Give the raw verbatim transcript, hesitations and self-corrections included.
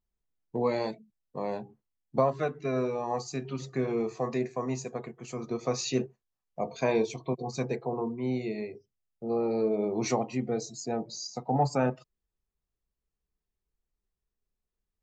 Ouais, ouais. Bah, en fait, euh, on sait tous que fonder une famille, c'est pas quelque chose de facile. Après, surtout dans cette économie, et, euh, aujourd'hui, ben, c'est, c'est un- ça commence à être